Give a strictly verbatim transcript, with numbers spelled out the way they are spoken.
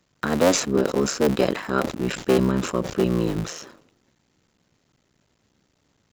Others will also get help with payment for premiums.